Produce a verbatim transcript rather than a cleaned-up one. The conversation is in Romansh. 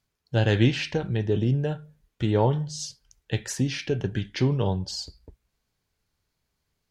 La revista Medalina «Piogns» exista da pitschun onns.